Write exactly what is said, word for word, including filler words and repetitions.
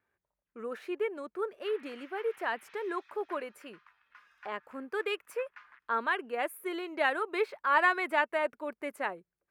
রসিদে নতুন এই ডেলিভারি চার্জটা লক্ষ্য করেছি। এখন তো দেখছি আমার গ্যাস সিলিন্ডারও বেশ আরামে যাতায়াত করতে চায়।